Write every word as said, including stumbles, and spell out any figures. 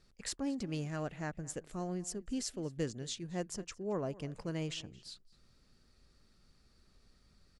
Explain to me how it happens that following so peaceful a business you had such warlike inclinations.